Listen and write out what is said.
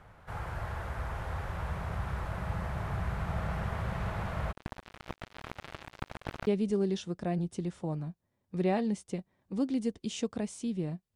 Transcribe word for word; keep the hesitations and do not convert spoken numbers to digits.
Я видела лишь в экране телефона. В реальности выглядит еще красивее.